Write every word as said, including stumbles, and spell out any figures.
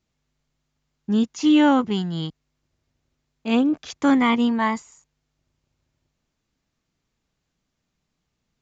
日曜日に延期となります。